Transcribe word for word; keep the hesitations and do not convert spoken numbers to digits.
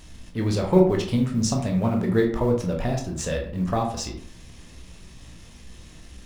It was a hope which came from something one of the great poets of the past had said in prophecy.